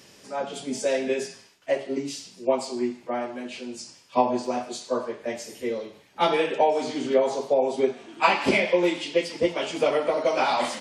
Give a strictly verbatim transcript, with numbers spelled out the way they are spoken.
not just me saying this, at least once a week, Brian mentions how his life is perfect thanks to Kaylee. I mean, it always usually also follows with, I can't believe she makes me take my shoes off every time I come to the house.